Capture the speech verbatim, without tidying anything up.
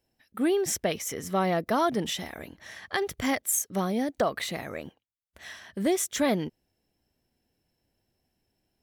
green spaces via garden sharing, and pets via dog sharing. This trend